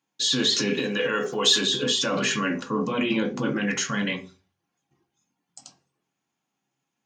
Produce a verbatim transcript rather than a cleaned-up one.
assisted in the Air Force's establishment, providing equipment and training.